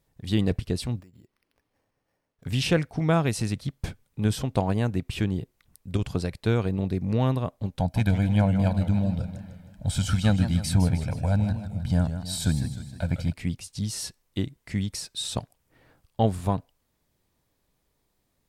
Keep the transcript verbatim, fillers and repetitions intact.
via une application dédiée. Vishal Kumar et ses équipes ne sont en rien des pionniers. D'autres acteurs, et non des moindres, ont tenté de réunir le meilleur des deux mondes. On se souvient de D X O avec la One, ou bien Sony avec les Q X dix et Q X cent. En vain.